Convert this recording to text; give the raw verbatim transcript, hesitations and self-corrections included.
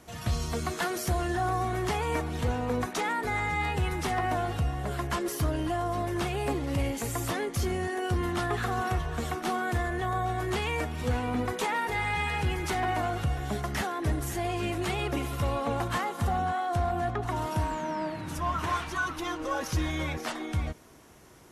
I'm so lonely, broken angel. I'm so lonely, listen to my heart. One and only broken angel. Come and save me before I fall apart.